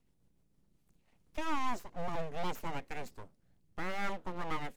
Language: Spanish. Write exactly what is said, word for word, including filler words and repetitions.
¿Qué es la Iglesia de Cristo? Vean cómo la define.